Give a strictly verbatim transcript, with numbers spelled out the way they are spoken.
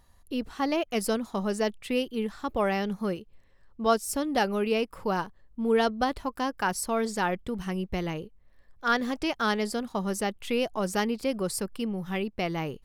ইফালে এজন সহযাত্ৰীয়ে ঈৰ্ষাপৰায়ণ হৈ বচ্চন ডাঙৰীয়াই খোৱা মুৰাব্বা থকা কাঁচৰ জাৰটো ভাঙি পেলায়, আনহাতে আন এজন সহযাত্ৰীয়ে অজানিতে গচকি মোহাৰি পেলায়।